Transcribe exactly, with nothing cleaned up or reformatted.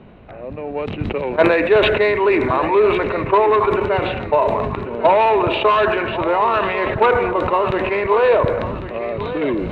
I don't know what you're talking about. And they just can't leave them. I'm losing the control of the Defense Department. All the sergeants of the Army are quitting because they can't live. I see.